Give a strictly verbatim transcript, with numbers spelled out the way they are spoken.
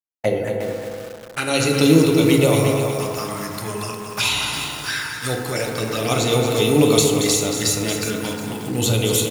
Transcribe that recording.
Mä näin siitä YouTube-video tuolla joukkueen, Arsen joukkueen julkaissut, missä, missä näkyy Lusenius